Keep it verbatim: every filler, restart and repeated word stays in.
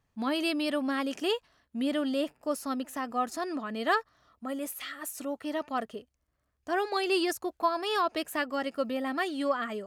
मैले मेरो मालिकले मेरो लेखको समीक्षा गर्छन् भनेर मैले सास रोकेर पर्खेँ, तर मैले यसको कमै अपेक्षा गरेको बेलामा यो आयो।